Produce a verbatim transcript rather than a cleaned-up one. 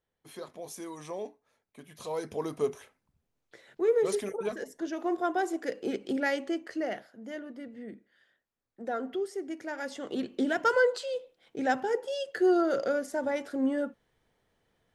faire penser aux gens que tu travailles pour le peuple. Oui, Tu mais vois ce que je veux justement, dire? ce que je ne comprends pas, c'est qu'il il a été clair dès le début. Dans toutes ses déclarations, il il n'a pas menti. Il n'a pas dit que euh, ça va être mieux